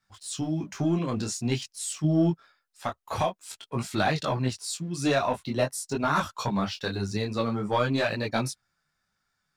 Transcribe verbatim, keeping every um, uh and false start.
zu tun und es nicht zu verkopft und vielleicht auch nicht zu sehr auf die letzte Nachkommastelle sehen, sondern wir wollen ja in eine ganz